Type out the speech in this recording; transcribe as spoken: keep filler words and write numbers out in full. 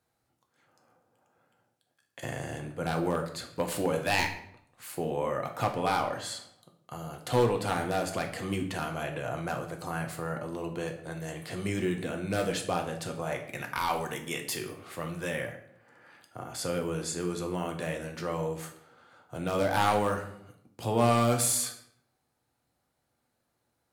And but I worked before that for a couple hours. Uh, total time, that was like commute time. I uh, met with the client for a little bit and then commuted to another spot that took like an hour to get to from there. Uh, so it was it was a long day. Then drove another hour plus